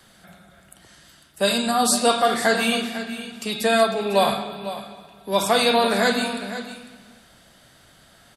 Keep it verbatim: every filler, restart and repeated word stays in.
فإن أصدق الحديث كتاب الله وخير الهدي